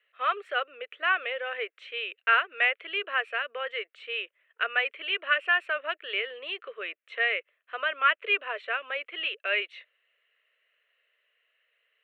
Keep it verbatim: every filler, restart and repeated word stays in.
हम सब मिथिला में रहैत छी आ मैथिली भाषा बजैत छी आ मैथिली भाषा सभक लेल नीक होइत छै। हमर मातृभाषा मैथिली अछि।